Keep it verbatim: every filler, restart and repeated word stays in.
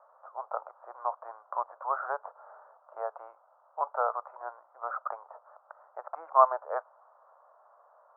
Und dann gibt es eben noch den Prozedurschritt, der die Unterroutinen überspringt. Jetzt gehe ich mal mit F